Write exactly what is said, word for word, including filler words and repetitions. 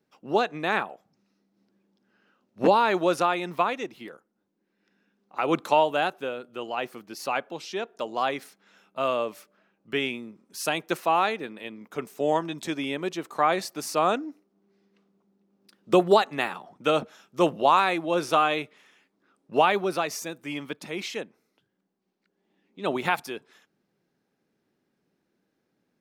What now? Why was I invited here? I would call that the, the life of discipleship, the life of being sanctified and, and conformed into the image of Christ the Son. The what now? The the why was I why was I sent the invitation? You know, we have to